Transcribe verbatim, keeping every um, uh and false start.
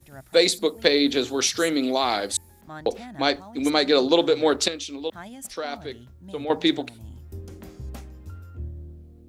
Facebook page as we're streaming live. Montana, might, we might get a little bit more attention, a little traffic, so more people can